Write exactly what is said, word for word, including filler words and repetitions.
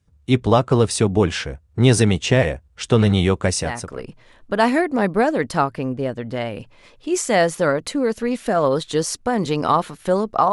И плакала все больше, не замечая, что на нее косятся. Exactly. But I heard my brother talking the other day. He says there are two or three fellows just sponging off of Philip all